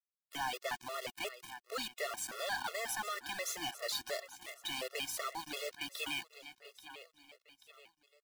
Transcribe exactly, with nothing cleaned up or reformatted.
Ayda muhalefet bu iddiasını Anayasa Mahkemesi'ne taşıdı. C H P İstanbul Milletvekili